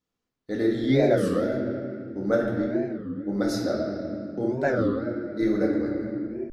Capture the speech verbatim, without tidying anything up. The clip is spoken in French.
Elle est liée à la fois au malgache, au maslam, au pali et au lagouane.